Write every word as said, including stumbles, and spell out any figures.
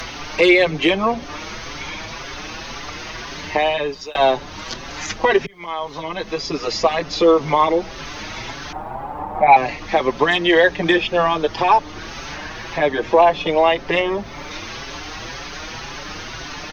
A M General has uh, quite a few miles on it. This is a side serve model. Uh, have a brand new air conditioner on the top. Have your flashing light there.